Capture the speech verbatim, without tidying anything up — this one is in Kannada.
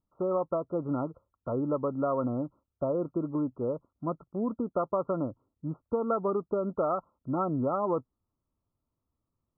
ಸೇವಾ ಪ್ಯಾಕೇಜ್ನಾಗ ತೈಲ ಬದಲಾವಣೆ, ಟೈರ್ ತಿರುಗುವಿಕೆ ಮತ್ತು ಪೂರ್ತಿ ತಪಾಸಣೆ ಇಷ್ಟೆಲ್ಲ ಬರುತ್ತೆ ಅಂತ ನಾನು ಯಾವತ್ತೂ